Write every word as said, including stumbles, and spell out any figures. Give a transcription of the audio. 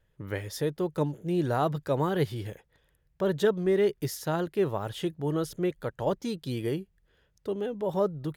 वैसे तो कंपनी लाभ कमा रही है, पर जब मेरे इस साल के वार्षिक बोनस में कटौती की गई तो मैं बहुत दुखी